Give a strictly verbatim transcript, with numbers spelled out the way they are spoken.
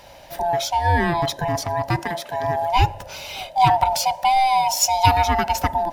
informació es poden seguretat de les que no de bonet i en principi si ja no és en aquesta convocatòria